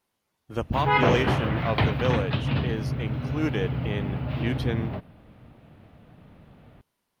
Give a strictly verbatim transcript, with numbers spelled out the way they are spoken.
The population of the village is included in Newton.